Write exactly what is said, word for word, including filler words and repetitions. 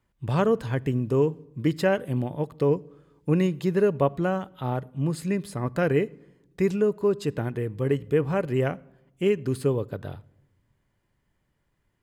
ᱵᱷᱟᱨᱚᱛ ᱦᱟᱹᱴᱤᱧ ᱫᱚ ᱵᱤᱪᱟᱹᱨ ᱮᱢᱚᱜ ᱚᱠᱛᱚ ᱩᱱᱤ ᱜᱤᱫᱽᱨᱟᱹ ᱵᱟᱯᱞᱟ ᱟᱨ ᱢᱩᱥᱞᱤᱢ ᱥᱟᱣᱛᱟ ᱨᱮ ᱛᱤᱨᱞᱟᱹ ᱠᱚ ᱪᱮᱛᱟᱱ ᱨᱮ ᱵᱟᱹᱲᱤᱡ ᱵᱮᱣᱦᱟᱨ ᱨᱮᱭᱟᱜ ᱮ ᱫᱩᱥᱟᱹᱣ ᱟᱠᱟᱫᱟ ᱾